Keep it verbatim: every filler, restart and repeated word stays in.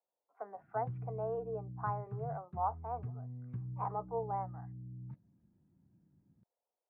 from the French-Canadian pioneer of Los Angeles, Amable Lammer.